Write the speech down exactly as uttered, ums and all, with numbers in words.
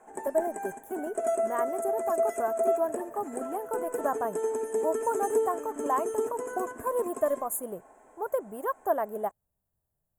ଯେତେବେଳେ ଦେଖିଲି ମ୍ୟାନେଜର ତାଙ୍କ ପ୍ରତିଦ୍ୱନ୍ଦ୍ୱୀଙ୍କ ମୂଲ୍ୟାଙ୍କ ଦେଖିବା ପାଇଁ ଗୋପନରେ ତାଙ୍କ କ୍ଲାଏଣ୍ଟଙ୍କ କୋଠରୀ ଭିତରେ ପଶିଲେ, ମୋତେ ବିରକ୍ତ ଲାଗିଲା।